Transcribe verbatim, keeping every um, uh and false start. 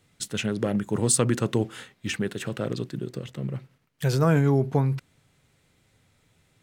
Természetesen ez bármikor hosszabbítható, ismét egy határozott időtartamra. Ez egy nagyon jó pont.